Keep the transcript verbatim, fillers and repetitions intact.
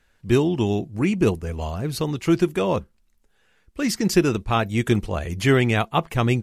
build or rebuild their lives on the truth of God. Please consider the part you can play during our upcoming